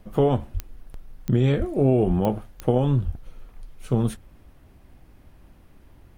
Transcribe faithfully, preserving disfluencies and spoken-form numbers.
på med Åmapon som